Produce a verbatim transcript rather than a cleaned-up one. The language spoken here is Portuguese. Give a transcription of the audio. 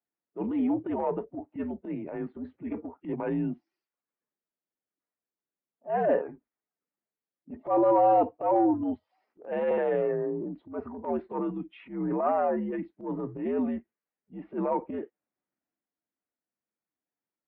Então nenhum tem roda. Por que não tem? Aí você explica por quê, mas... É... E fala lá, tal, nos, é... eles começam a contar uma história do tio e lá, e a esposa dele, e sei lá o que.